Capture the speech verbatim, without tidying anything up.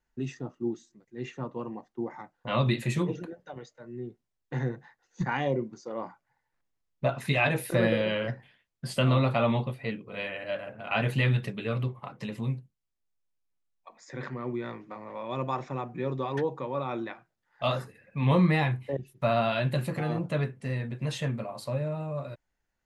تلاقيش فيها فلوس، ما تلاقيش فيها ادوار مفتوحه، اه تلاقيش بيقفشوك. اللي انت مستنيه. مش عارف بصراحه. لا في عارف انا جربت. آه، استنى اقول اه. لك على موقف حلو. آه، عارف لعبة البلياردو على التليفون؟ آه، بس رخمه قوي يعني، ولا بعرف العب بلياردو على الواقع ولا على اللعب. اه المهم يعني، ماشي. فانت الفكرة ان اه. انت بت بتنشن بالعصاية